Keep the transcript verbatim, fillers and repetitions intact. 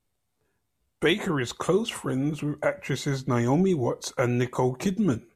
Baker is close friends with actresses Naomi Watts and Nicole Kidman.